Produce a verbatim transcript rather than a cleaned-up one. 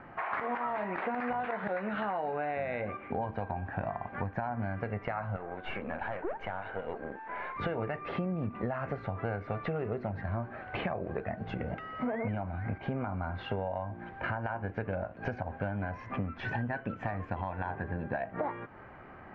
哇，你刚拉得很好哎！我有做功课哦，我知道呢，这个嘉禾舞曲呢，它有个嘉禾舞，所以我在听你拉这首歌的时候，就会有一种想要跳舞的感觉。你有吗？你听妈妈说，她拉的这个这首歌呢，是你去参加比赛的时候拉的，对不对？对。